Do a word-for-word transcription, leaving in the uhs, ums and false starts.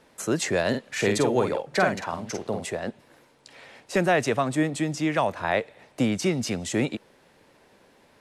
词权，谁就握有战场主动权。现在解放军军机绕台，抵近警巡。